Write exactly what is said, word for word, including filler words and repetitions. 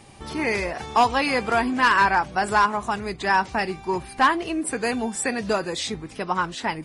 که آقای ابراهیم عرب و زهرا خانم جعفری گفتن این صدای محسن داداشی بود که با هم شنیدیم.